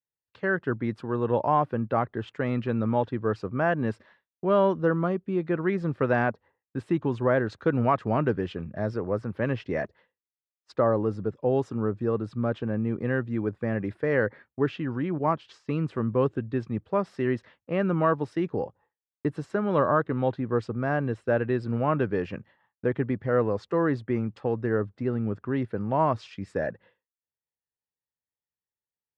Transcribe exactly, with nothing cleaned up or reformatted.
character beats were a little off in Doctor Strange and the Multiverse of Madness, well, there might be a good reason for that. The sequel's writers couldn't watch WandaVision, as it wasn't finished yet. Star Elizabeth Olsen revealed as much in a new interview with Vanity Fair, where she re-watched scenes from both the Disney Plus series and the Marvel sequel. It's a similar arc in Multiverse of Madness that it is in WandaVision. There could be parallel stories being told there of dealing with grief and loss, she said.